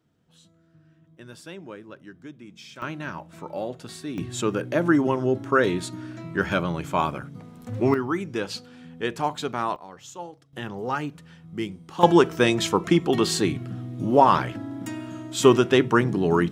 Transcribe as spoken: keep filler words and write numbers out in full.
In the same way, let your good deeds shine out for all to see, so that everyone will praise your heavenly Father. When we read this, it talks about our salt and light being public things for people to see. Why? So that they bring glory